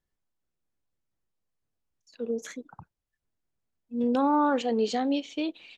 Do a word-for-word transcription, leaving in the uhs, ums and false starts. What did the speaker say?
Sur le tri. Non, j'en ai jamais fait.